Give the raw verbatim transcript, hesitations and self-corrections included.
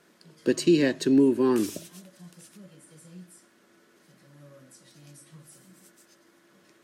But he had to move on.